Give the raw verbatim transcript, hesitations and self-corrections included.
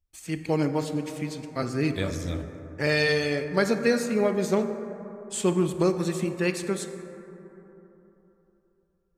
fica um negócio muito difícil de fazer. É, mas eu tenho assim uma visão sobre os bancos e fintechs que eu